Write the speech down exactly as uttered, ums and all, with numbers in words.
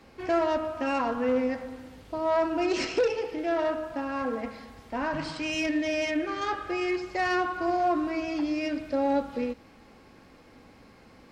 Топтали, помий льотали, старшини напився, помиїв топи.